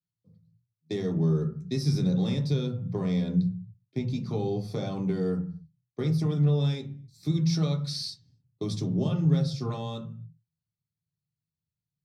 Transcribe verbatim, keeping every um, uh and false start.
There were this is an Atlanta brand, Pinky Cole, founder, brainstorm in the middle of the night, food trucks, goes to one restaurant,